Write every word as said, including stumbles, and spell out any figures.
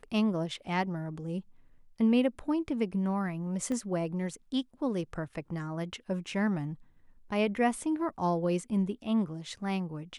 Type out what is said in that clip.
English admirably, and made a point of ignoring Missus Wagner's equally perfect knowledge of German by addressing her always in the English language.